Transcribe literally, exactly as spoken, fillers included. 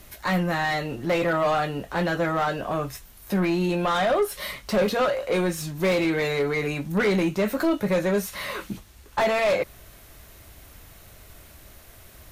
and then later on another run of three miles total. It was really, really, really, really difficult because it was, I don't know,